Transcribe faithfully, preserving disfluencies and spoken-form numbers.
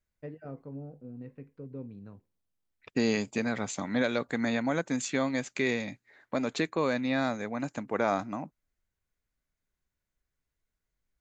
ha llevado como un efecto dominó. Sí, tienes razón. Mira, lo que me llamó la atención es que, bueno, Checo venía de buenas temporadas, ¿no?